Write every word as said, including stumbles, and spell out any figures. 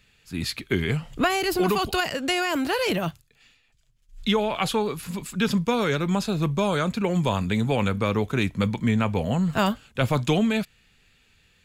Ö. Vad är det som och har då, fått dig att ändra dig då? Ja, alltså det som började, man säger så, början till omvandlingen var när jag började åka dit med mina barn. Ja. Därför att de är